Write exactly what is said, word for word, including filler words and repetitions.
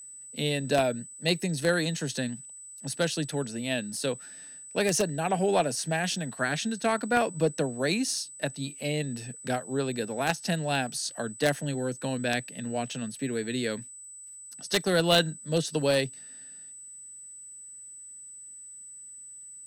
and um, make things very interesting, especially towards the end. So, like I said, not a whole lot of smashing and crashing to talk about, but the race at the end got really good. The last ten laps are definitely worth going back and watching on Speedway Video. Stickler had led most of the way.